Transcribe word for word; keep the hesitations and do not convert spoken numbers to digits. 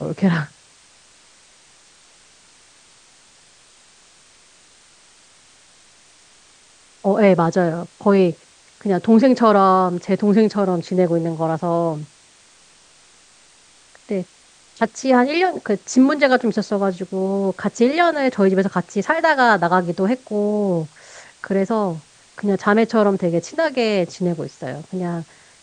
어, 걔랑 어, 예, 맞아요. 거의 그냥 동생처럼 제 동생처럼 지내고 있는 거라서 그때 같이 한 일 년 그 집 문제가 좀 있었어가지고 같이 일 년을 저희 집에서 같이 살다가 나가기도 했고 그래서 그냥 자매처럼 되게 친하게 지내고 있어요. 그냥